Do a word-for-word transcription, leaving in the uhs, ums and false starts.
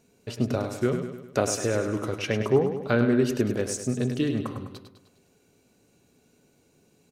sprechen dafür, dass Herr Lukaschenko allmählich dem Westen entgegenkommt.